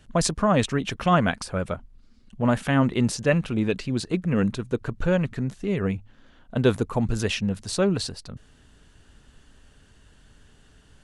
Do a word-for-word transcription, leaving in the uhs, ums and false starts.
My surprise reached a climax, however, when I found incidentally that he was ignorant of the Copernican theory and of the composition of the solar system.